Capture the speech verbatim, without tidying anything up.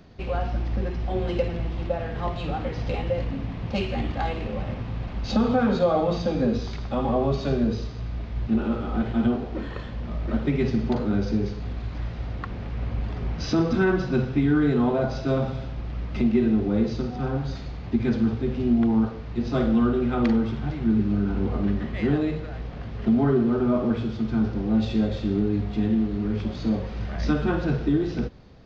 lessons because it's only going to make you better and help you understand it and take the anxiety away. Sometimes, though, I will say this. Um, I will say this, and I, I, I don't. I think it's important that I say this. Sometimes the theory and all that stuff can get in the way sometimes because we're thinking more. It's like learning how to worship. How do you really learn how to worship? I mean, really? The more you learn about worship, sometimes the less you actually really genuinely worship. So sometimes the theory stuff